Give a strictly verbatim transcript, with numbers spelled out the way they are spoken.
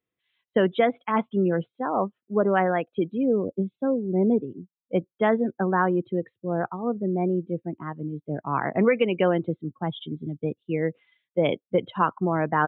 So just asking yourself, what do I like to do, is so limiting. It doesn't allow you to explore all of the many different avenues there are. And we're going to go into some questions in a bit here that, that talk more about